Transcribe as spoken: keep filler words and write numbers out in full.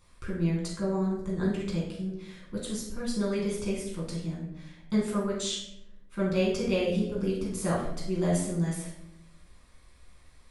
Premier to go on with an undertaking which was personally distasteful to him, and for which from day to day he believed himself to be less and less